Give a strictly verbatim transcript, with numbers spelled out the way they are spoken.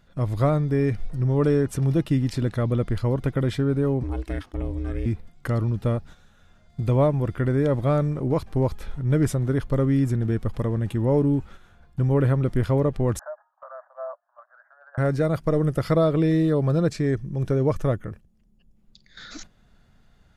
افغان دی نوموړی څه موده کېږي چې له کابله پېښور ته کډه شوی دی او هلته خپل هنري کارونو ته دوام ورکړی دی. افغان وخت په وخت نوې سندرې خپروي، ځینې به یې په خپرونه کې واورو. نوموړی هم له پېښوره په وټس اپ سره سره جان خپرونه ته ښه راغلی او مننه چې موږ ته وخت راکړ.